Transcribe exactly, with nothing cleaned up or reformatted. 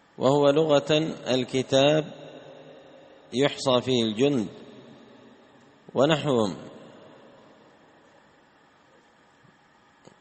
وهو لغة الكتاب يحصى فيه الجند ونحوهم.